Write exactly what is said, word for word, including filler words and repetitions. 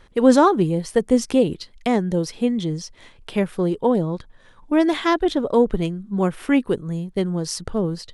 It was obvious that this gate and those hinges, carefully oiled, were in the habit of opening more frequently than was supposed.